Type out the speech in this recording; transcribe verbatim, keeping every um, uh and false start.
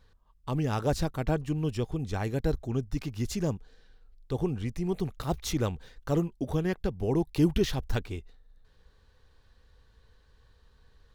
আমি আগাছা কাটার জন্য যখন জায়গাটার কোণের দিকে গেছিলাম, তখন রীতিমতো কাঁপছিলাম কারণ ওখানে একটা বড় কেউটে সাপ থাকে।